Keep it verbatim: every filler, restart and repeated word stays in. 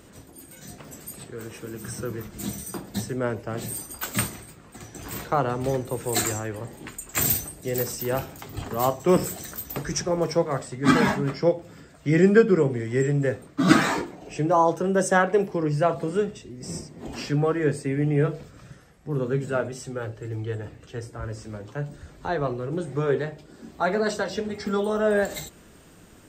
Şöyle şöyle kısa bir simental. Kara montofon bir hayvan. Yine siyah. Rahat dur. Küçük ama çok aksi. Görüyorsunuz çok yerinde duramıyor. Yerinde. Şimdi altını da serdim kuru hizar tozu. Şımarıyor, seviniyor. Burada da güzel bir simentalim gene. Kestane simental. Hayvanlarımız böyle. Arkadaşlar şimdi kilolara ve